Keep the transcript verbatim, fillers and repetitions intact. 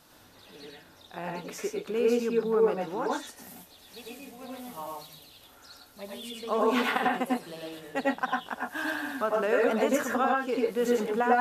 Uh, ik, ik lees hier boer met worst. Dit is boer met ham. Maar die is een beetje oh, ja. Wat leuk. En dit gebruik je dus in plaats